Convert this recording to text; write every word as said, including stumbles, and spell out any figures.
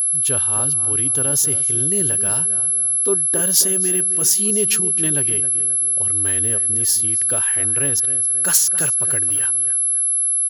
जहाज बुरी तरह से हिलने लगा तो डर से मेरे पसीने छूटने लगे और मैंने अपनी सीट का हैंडरेस्ट कसकर पकड़ लिया।